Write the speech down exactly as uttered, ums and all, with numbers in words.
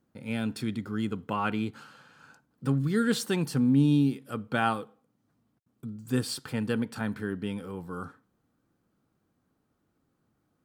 and to a degree the body. The weirdest thing to me about this pandemic time period being over